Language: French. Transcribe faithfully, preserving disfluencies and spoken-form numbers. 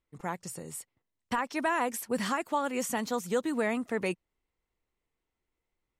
practices. Pack your bags with high-quality essentials you'll be wearing for vacation.